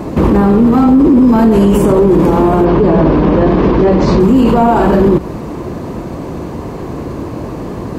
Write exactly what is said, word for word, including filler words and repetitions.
ನಮ್ಮಮ್ಮನಿ ಸೌಭಾಗ್ಯದ Lakshmi ವಾರಂ